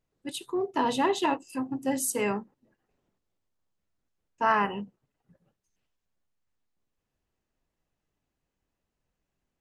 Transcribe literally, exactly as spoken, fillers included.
Vou te contar já já o que que aconteceu. Para.